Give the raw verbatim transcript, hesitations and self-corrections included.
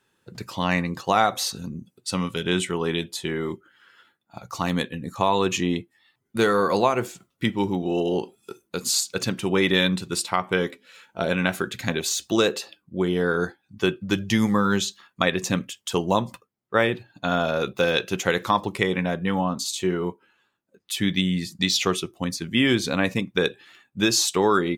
decline and collapse, and some of it is related to uh, climate and ecology. There are a lot of people who will attempt to wade into this topic uh, in an effort to kind of split, where the the doomers might attempt to lump, right, uh, the, to try to complicate and add nuance to to these these sorts of points of views. And I think that this story